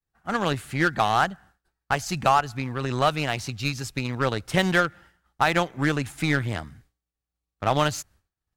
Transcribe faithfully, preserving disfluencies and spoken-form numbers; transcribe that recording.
I don't really fear God. I see God as being really loving. I see Jesus being really tender. I don't really fear him. But I want to